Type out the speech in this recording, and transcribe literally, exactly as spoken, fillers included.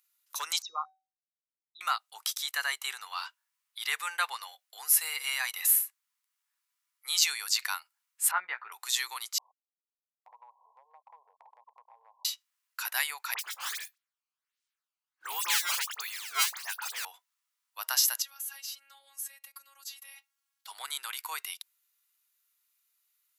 こんにちは。今お聞きいただいているのはイレブンラボの音声 エーアイ です。にじゅうよじかんさんびゃくろくじゅうごにち、この自然な声で顧客と対話し、課題を解決する。労働不足という大きな壁を私たちは最新の音声テクノロジーで共に乗り越えていき